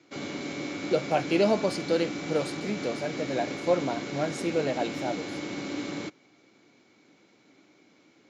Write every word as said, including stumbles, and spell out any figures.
Los partidos opositores proscritos antes de la reforma no han sido legalizados.